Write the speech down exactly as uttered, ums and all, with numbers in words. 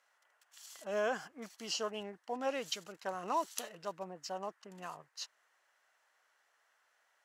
eh, il pisolino il pomeriggio perché la notte e dopo mezzanotte mi alzo.